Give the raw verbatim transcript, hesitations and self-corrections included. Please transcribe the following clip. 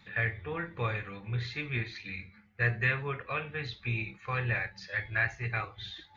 had told Poirot mischievously that there would always be foilats at Nasse House.